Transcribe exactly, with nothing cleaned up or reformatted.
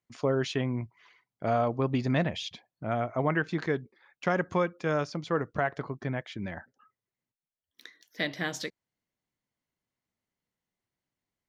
flourishing uh, will be diminished. Uh, I wonder if you could try to put uh, some sort of practical connection there. Fantastic.